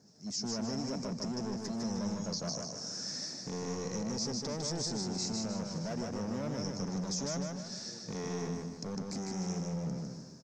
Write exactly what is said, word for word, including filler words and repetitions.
y Sudamérica a partir de fines del año pasado. Eh, en ese entonces eh, hicimos varias reuniones de coordinación, eh, porque